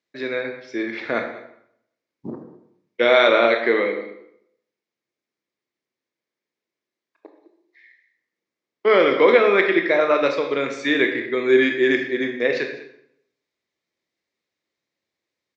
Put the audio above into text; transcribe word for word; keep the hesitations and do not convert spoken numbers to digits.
Né? Você... Caraca, mano. Mano, qual que é o nome daquele cara lá da sobrancelha que quando ele, ele, ele mexe...